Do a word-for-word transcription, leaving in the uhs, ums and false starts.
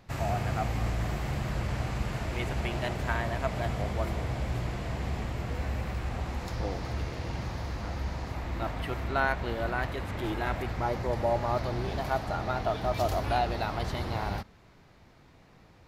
ก่อนนะครับมีสปริงกันคายนะครับการหัวบนโอ้กับชุดลากเรือลากเจ็ตสกีลากบิ๊กไบค์ตัวบอลเมาส์ตัวนี้นะครับสามารถถอดเข้าถอดออกได้เวลาไม่ใช้งาน